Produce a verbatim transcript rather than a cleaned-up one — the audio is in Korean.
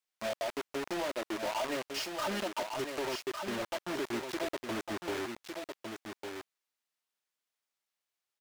아주 궁금해가지고 안에 카메라 같이 있어가지고 카메라 같은 데를 찍어봤던 거예요.